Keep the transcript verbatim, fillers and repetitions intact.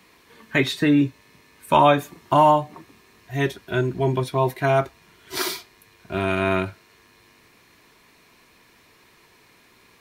H T five R head and one by twelve cab. Uh,